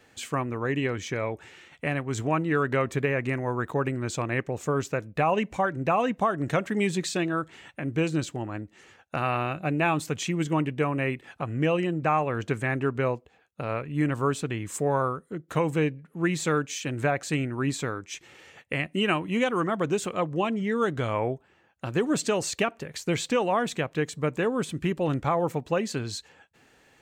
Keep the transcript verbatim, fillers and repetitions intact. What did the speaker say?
from the radio show. And it was one year ago today. Again, we're recording this on April first, that Dolly Parton, Dolly Parton, country music singer and businesswoman, uh, announced that she was going to donate a million dollars to Vanderbilt uh, University for COVID research and vaccine research. And, you know, you got to remember this, uh, one year ago, uh, there were still skeptics. There still are skeptics, but there were some people in powerful places